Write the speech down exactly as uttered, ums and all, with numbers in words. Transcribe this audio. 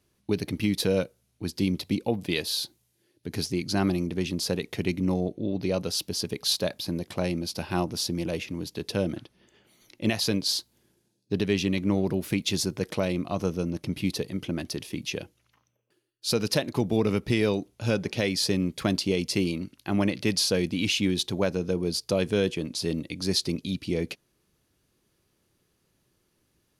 with the computer was deemed to be obvious because the examining division said it could ignore all the other specific steps in the claim as to how the simulation was determined. In essence, the division ignored all features of the claim other than the computer-implemented feature. So the Technical Board of Appeal heard the case in twenty eighteen, and when it did so, the issue as to whether there was divergence in existing E P O